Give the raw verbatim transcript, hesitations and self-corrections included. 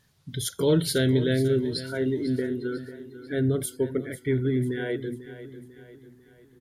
The Skjold Sami language is highly endangered and not spoken actively in Neiden.